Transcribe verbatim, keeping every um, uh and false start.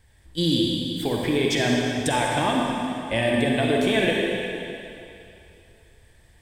E for P H M dot com. And get another candidate.